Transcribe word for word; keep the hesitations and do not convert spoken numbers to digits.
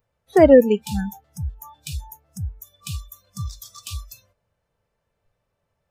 जरूर लिखना।